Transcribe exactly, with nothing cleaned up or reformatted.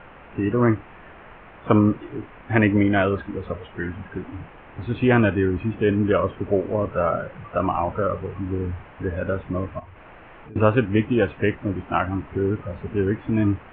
catering, som han ikke mener adskiller sig fra spøgelseskrigen. Og så siger han, at det jo i sidste ende bliver også forbrugere, der, der må afgøre, hvor de vil, vil have deres mad fra. Det er også et vigtigt aspekt, når vi snakker om kød. Altså, det er jo ikke sådan en